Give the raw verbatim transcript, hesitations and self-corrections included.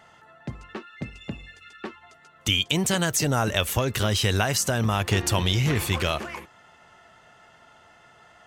Die international erfolgreiche Lifestyle-Marke Tommy Hilfiger.